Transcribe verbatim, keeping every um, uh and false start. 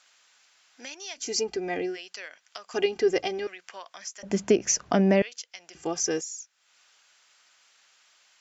Many are choosing to marry later, according to the annual report on statistics on marriage and divorces.